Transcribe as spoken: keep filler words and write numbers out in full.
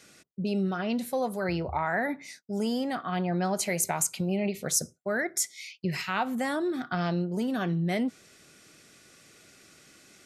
be mindful of where you are, lean on your military spouse community for support. You have them, um, lean on men.